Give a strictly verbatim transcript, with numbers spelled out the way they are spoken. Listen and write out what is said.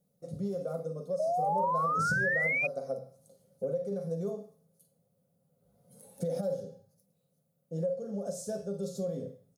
كبير لعند المتوسط في العمر، لعند الصغير، لعند حتى حد. ولكن احنا اليوم في حاجه الى كل مؤسساتنا الدستوريه